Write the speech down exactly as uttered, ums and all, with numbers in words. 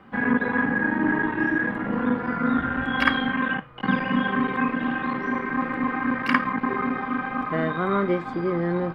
T'as vraiment décidé de me